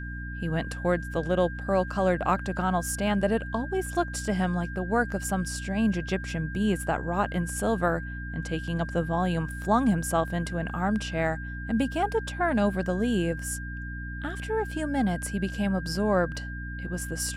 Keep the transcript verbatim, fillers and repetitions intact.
He went towards the little pearl-colored octagonal stand that had always looked to him like the work of some strange Egyptian bees that wrought in silver, and taking up the volume, flung himself into an armchair and began to turn over the leaves. After a few minutes, he became absorbed. It was the